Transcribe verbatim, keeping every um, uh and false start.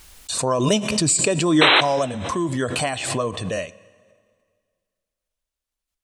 for a link to schedule your call and improve your cash flow today.